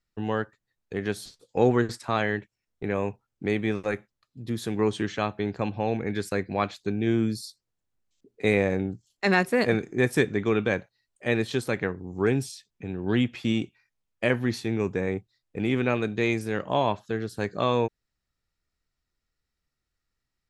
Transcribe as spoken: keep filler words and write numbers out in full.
from work. They're just always tired, you know, maybe like do some grocery shopping, come home and just like watch the news and and that's it. And that's it. They go to bed. And it's just like a rinse and repeat every single day. And even on the days they're off, they're just like, oh,